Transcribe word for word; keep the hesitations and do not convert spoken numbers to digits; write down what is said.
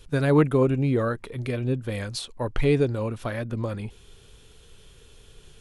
Then I would go to New York and get an advance or pay the note if I had the money.